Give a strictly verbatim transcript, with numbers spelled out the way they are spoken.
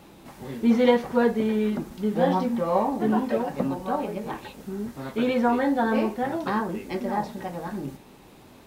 Les élèves quoi? Des, des vaches, des moutons? Des moutons, des moutons et des vaches. Mmh. Et ils les emmènent dans la montagne? Ah oui, maintenant, à Santa Giovanni.